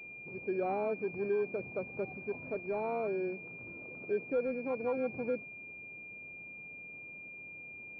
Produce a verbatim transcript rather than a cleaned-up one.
J'étais là, j'ai brûlé, ça se passe pas toujours très bien. Et, et s'il y avait des endroits où on pouvait